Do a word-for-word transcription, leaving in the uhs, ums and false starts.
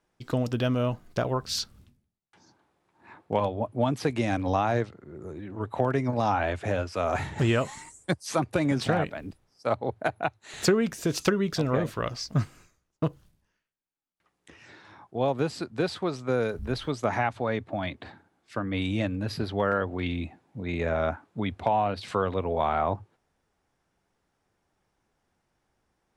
keep going with the demo. That works. Well, once again, live recording live has uh, yep. something has That's happened. Right. So three weeks. It's three weeks in okay. a row for us. Well, this this was the this was the halfway point for me, and this is where we we uh, we paused for a little while.